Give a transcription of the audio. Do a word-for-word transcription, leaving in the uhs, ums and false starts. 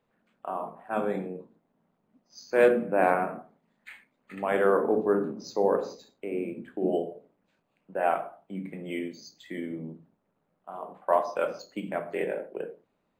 uh, having said that, MITRE open sourced a tool that you can use to um, process P CAP data with